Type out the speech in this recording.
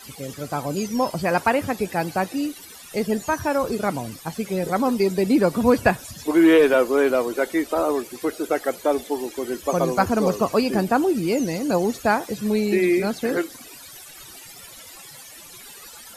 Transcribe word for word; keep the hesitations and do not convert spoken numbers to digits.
Porque el protagonismo, o sea, la pareja que canta aquí es el pájaro y Ramón. Así que, Ramón, bienvenido, ¿cómo estás? Muy bien, Almudena, pues aquí estábamos dispuestos a cantar un poco con el pájaro. Con el pájaro moscón. Oye, sí. Canta muy bien, ¿eh? Me gusta, es muy, sí, no sé...